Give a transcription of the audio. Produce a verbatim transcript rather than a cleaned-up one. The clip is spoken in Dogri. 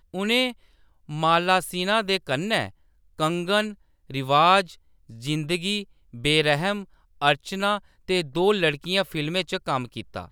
उ'नें माला सिन्हा दे कन्नै कंगन, रिवाज, जिंदगी बेरहम, अर्चना ते दो लड़कियां फिल्में च कम्म कीता।